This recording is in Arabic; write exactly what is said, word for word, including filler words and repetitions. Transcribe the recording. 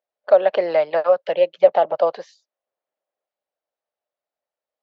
أقول لك ال اللي هو الطريقة الجديدة بتاع البطاطس.